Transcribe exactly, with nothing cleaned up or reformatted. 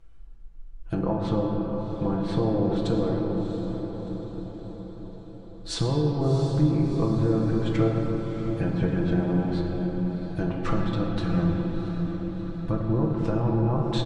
And also my soul stiller. So will it be, O Zarathustra, answered his animals, and pressed up to him. But wilt thou not